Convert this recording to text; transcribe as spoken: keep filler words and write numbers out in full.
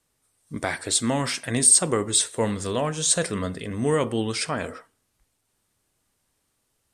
Bacchus Marsh and its suburbs form the largest settlement in Moorabool Shire.